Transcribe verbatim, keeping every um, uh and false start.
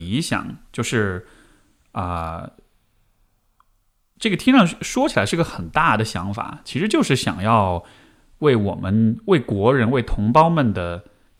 理想，就是啊、呃，这个听上去说起来是个很大的想法，其实就是想要为我们为国人为同胞们的